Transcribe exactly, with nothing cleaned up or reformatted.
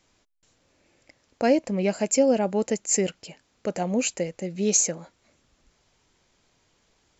Поэтому я хотела работать в цирке, потому что это весело.